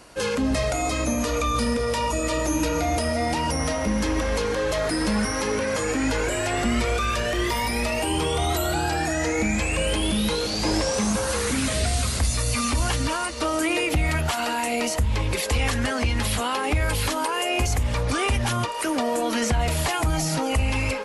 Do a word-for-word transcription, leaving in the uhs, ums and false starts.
Fireflies lit up the world as I fell asleep.